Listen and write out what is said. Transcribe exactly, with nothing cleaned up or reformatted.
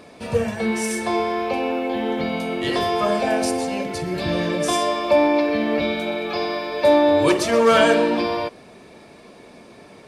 Dance. If I asked you to dance, would you run?